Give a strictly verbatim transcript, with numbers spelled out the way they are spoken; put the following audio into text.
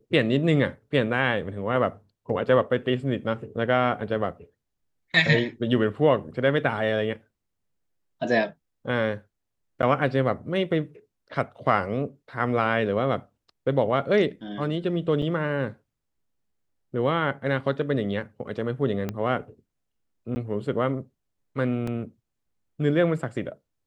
เปลี่ยนนิดนึงอ่ะเปลี่ยนได้หมายถึงว่าแบบผมอาจจะแบบไปตีสนิทเนาะแล้วก็อาจจะแบบไปไปอยู่เป็นพวกจะได้ไม่ตายอะไรเงี้ยอาจจะอ่าแต่ว่าอาจจะแบบไม่ไปขัดขวางไทม์ไลน์หรือว่าแบบไปบอกว่าเอ้ยตอนนี้อ่าจะมีตัวนี้มาหรือว่าอนาคตจะเป็นอย่างเงี้ยผมอาจจะไม่พูดอย่างนั้นเพราะว่าอืมผมรู้สึกว่ามันเนื้อเรื่องมันศักดิ์สิทธิ์อ่ะ